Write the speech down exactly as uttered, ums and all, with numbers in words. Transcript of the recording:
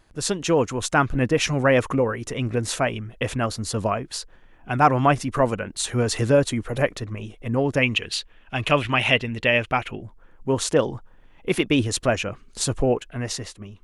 The Saint George will stamp an additional ray of glory to England's fame if Nelson survives, and that almighty Providence, who has hitherto protected me in all dangers and covered my head in the day of battle, will still, if it be his pleasure, support and assist me.